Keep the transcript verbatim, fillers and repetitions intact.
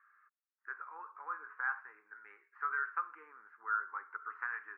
That's always been fascinating to me. So there are some games where like the percentages